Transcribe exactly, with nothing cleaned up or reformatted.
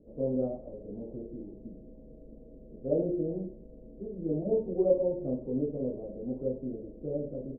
stronger our democracy will be. If anything, this is the most welcome transformation of our democracy in the sense that it